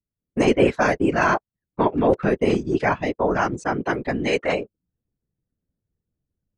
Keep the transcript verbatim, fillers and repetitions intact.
你哋快啲啦，岳母佢哋而家喺布籃站等緊你哋。